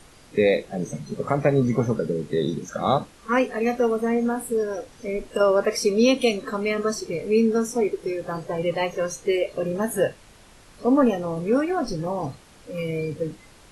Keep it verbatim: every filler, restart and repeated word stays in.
で、アリさん、ちょっと簡単に自己紹介いただいていいですか？はい、ありがとうございます。えっと、私、三重県亀山市でウィンドソイルという団体で代表しております。主にあの、乳幼児の、えっと、